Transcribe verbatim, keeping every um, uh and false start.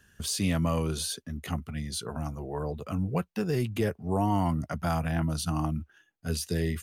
C M Os and companies around the world. And what do they get wrong about Amazon as they